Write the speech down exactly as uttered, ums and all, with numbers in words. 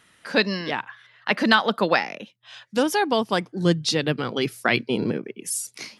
couldn't, yeah. I could not look away. Those are both like legitimately frightening movies.